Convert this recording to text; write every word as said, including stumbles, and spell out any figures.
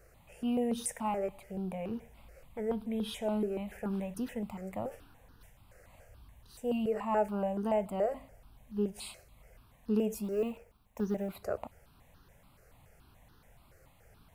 huge skylit window, and let me show you from a different angle. Here you have a ladder which leads you to the rooftop.